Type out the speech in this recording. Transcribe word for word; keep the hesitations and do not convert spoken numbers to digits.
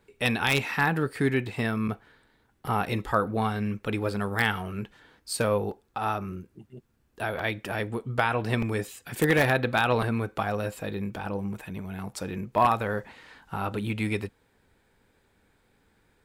And I had recruited him uh, in part one, but he wasn't around. So um, I, I, I battled him with... I figured I had to battle him with Byleth. I didn't battle him with anyone else. I didn't bother. Uh, but you do get the...